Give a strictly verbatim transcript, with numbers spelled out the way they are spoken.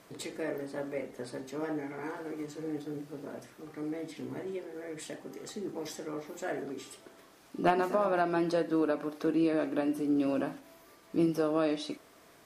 Чекаю Елизабета, sa Giovanna Rano, Gesù mi sono ricordato, probabilmente Maria mi aveva un sacco di sì, mostrerò il rosario visto. Da una povera mangiatura portoria a gran signora, vinzo voi